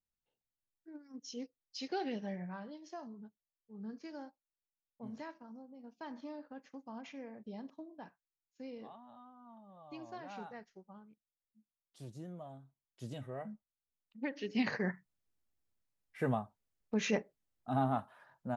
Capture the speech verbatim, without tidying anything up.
嗯，极极个别的人吧，因为像我们我们这个我们嗯，家房的那个饭厅和厨房是连通的，所以丁哦，那算是在厨房里。纸巾吗？纸巾盒儿嗯，不是纸巾盒儿，是吗？不是。啊，